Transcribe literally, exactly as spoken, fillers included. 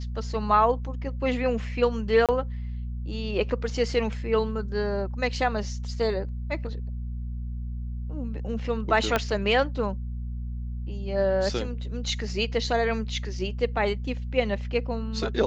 se passou mal, porque eu depois vi um filme dele e aquilo parecia ser um filme de. Como é que chama-se? Terceira. Como é que um, um filme de baixo okay. orçamento e uh, assim, muito, muito esquisito. A história era muito esquisita. Pá, eu tive pena, fiquei com uma. Ele,